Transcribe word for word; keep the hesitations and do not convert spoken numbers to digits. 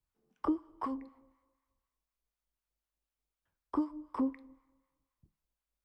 Coucou. Coucou.